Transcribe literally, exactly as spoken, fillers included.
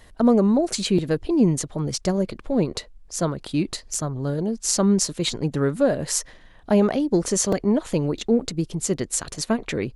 Among a multitude of opinions upon this delicate point, some acute, some learned, some sufficiently the reverse, I am able to select nothing which ought to be considered satisfactory,